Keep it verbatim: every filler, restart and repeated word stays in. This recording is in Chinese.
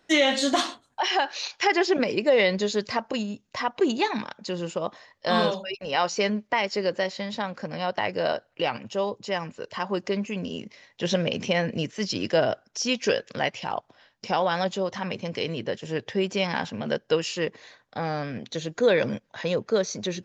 也知道。他就是每一个人就是他不一他不一样嘛，就是说，呃，所以你要先带这个在身上，可能要带个两周这样子，他会根据你就是每天你自己一个基准来调，调完了之后，他每天给你的就是推荐啊什么的都是，嗯，就是个人很有个性，就是